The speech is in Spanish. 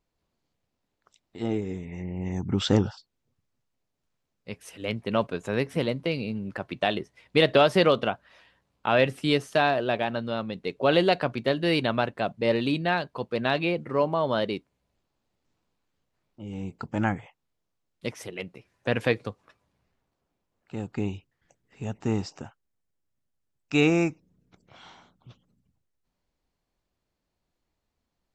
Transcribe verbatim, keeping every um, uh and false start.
Eh, Bruselas. Excelente, no, pues estás excelente en, en capitales. Mira, te voy a hacer otra. A ver si esta la ganas nuevamente. ¿Cuál es la capital de Dinamarca? ¿Berlina, Copenhague, Roma o Madrid? Eh, Copenhague. Excelente, perfecto. Ok, ok. Fíjate esta. ¿Qué,